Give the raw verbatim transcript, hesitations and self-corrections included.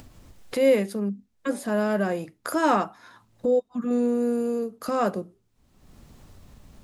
で、その、まず皿洗いか、ホールカード